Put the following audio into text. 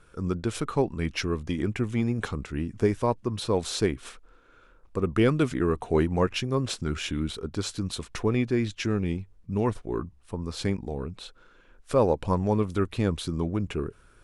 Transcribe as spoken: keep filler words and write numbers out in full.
and the difficult nature of the intervening country, they thought themselves safe. But a band of Iroquois marching on snowshoes a distance of twenty days' journey northward from the Saint Lawrence fell upon one of their camps in the winter